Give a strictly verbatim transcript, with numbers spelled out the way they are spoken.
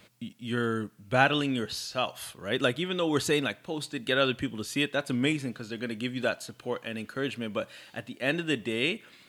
you're battling yourself, right? Like, even though we're saying like post it, get other people to see it, that's amazing because they're going to give you that support and encouragement. But at the end of the day,